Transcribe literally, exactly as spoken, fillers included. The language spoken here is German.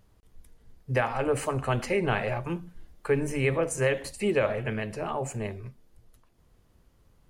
Da alle von Container erben, können sie jeweils selbst wieder Elemente aufnehmen.